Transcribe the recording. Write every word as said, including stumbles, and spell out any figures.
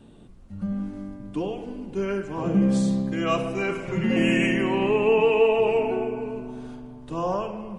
¿Dónde vais que hace frío tan